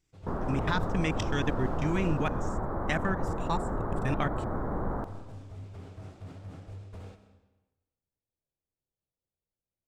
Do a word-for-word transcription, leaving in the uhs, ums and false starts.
And we have to make sure that we're doing whatever is possible within our